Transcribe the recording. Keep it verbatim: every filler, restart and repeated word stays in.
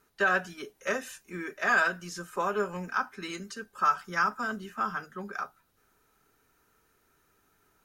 Da die F Ö R diese Forderung ablehnte, brach Japan die Verhandlung ab.